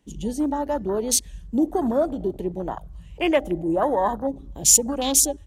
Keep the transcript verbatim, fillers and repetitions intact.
de desembargadores no comando do tribunal. Ele atribui ao órgão a segurança